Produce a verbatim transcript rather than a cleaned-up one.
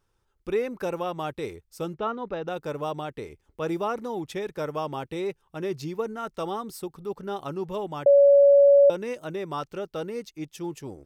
પ્રેમ કરવા માટે, સંતાનો પેદા કરવા માટે, પરિવારનો ઉછેર કરવા માટે અને જીવનના તમામ સુખ દુઃખના અનુભવ માટે તને અને માત્ર તને જ ઇચ્છું છું.